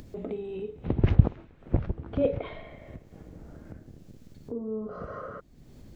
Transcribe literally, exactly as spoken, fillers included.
இப்படி ஓகே